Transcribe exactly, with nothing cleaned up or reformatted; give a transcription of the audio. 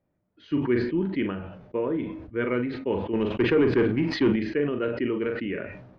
Su quest'ultima, poi, verrà disposto uno speciale servizio di stenodattilografia.